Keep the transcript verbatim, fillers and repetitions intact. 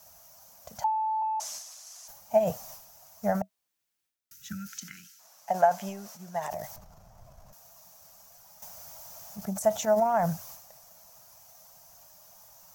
to tell hey, you're a show up today. I love you, you matter. You can set your alarm.